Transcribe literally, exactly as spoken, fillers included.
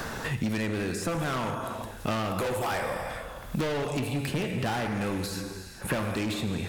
You've been able to somehow uh, go viral. Though if you can't diagnose foundationally